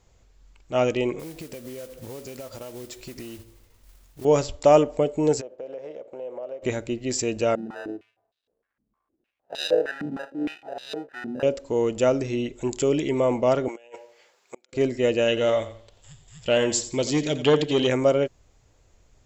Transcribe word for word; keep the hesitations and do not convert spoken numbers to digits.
नाज़रीन, उनकी तबीयत बहुत ज़्यादा ख़राब हो चुकी थी। वो अस्पताल पहुंचने से पहले ही अपने मालिक के हकीकी से जाग गए। को जल्द ही अंचोली इमाम बारग में मुंतकिल किया जाएगा। फ्रेंड्स, मज़ीद अपडेट के लिए हमारे